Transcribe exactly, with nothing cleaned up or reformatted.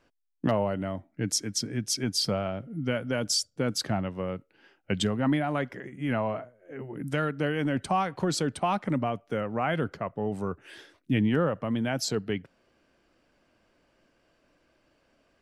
Oh, I know. It's it's it's it's uh that that's that's kind of a, a joke. I mean, I like you know they're they're and they're talk. Of course, they're talking about the Ryder Cup over in Europe. I mean, that's their big.